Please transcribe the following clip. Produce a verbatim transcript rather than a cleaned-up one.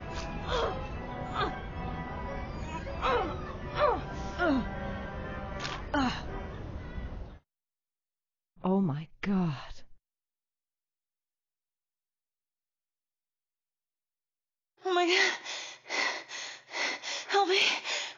Oh my God. Oh my God. Help me.